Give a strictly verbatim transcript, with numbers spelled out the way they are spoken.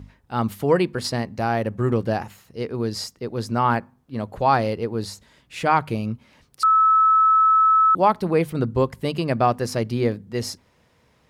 um, forty percent died a brutal death. It was it was not, you know, quiet. It was shocking. Walked away from the book thinking about this idea of this